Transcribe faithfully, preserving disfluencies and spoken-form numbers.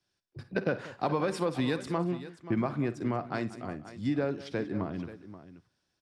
Aber weißt du, was wir jetzt machen? Wir machen jetzt immer eins eins. Jeder stellt immer eine.